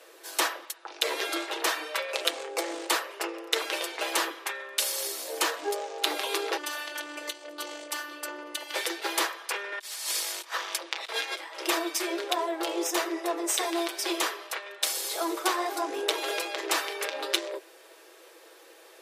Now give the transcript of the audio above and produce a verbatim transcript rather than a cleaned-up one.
Guilty by reason of insanity. Don't cry for me.